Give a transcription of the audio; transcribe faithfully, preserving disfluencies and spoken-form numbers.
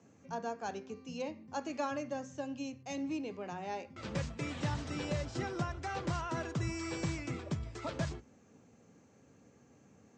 अदाकारी की है ਅਤੇ गाने का संगीत एनवी ने बनाया है।